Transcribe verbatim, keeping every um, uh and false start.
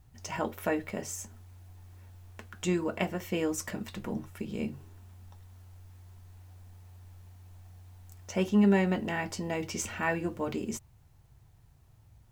to help focus. Do whatever feels comfortable for you. Taking a moment now to notice how your body is